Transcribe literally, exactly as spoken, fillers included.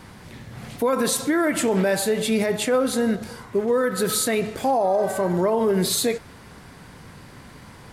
For the spiritual message, he had chosen the words of Saint Paul from Romans six.